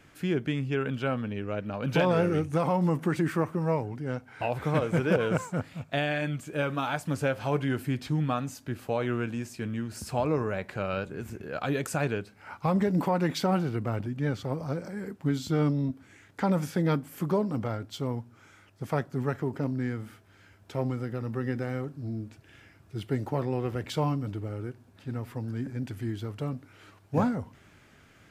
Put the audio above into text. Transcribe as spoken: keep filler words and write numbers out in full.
feel being here in Germany right now, in January? Well, the home of British rock and roll, yeah. Of course, it is. And um, I asked myself, how do you feel two months before you release your new solo record? Is, are you excited? I'm getting quite excited about it, yes. I, I, it was um, kind of a thing I'd forgotten about. So the fact the record company have told me they're going to bring it out, and there's been quite a lot of excitement about it, you know, from the interviews I've done. Wow. Yeah.